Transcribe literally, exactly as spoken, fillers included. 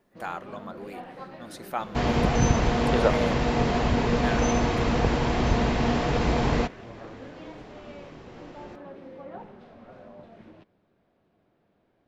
Ma lui non si fa molto. Esatto.